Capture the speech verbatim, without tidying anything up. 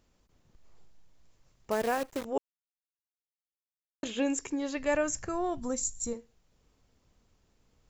парад воина дзержинск нижегородской области